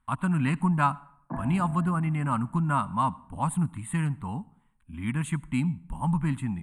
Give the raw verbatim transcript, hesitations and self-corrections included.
అతను లేకుండా పని అవ్వదు అని నేను అనుకున్న మా బాస్ను తీసేయడంతో లీడర్షిప్ టీం బాంబు పేల్చింది.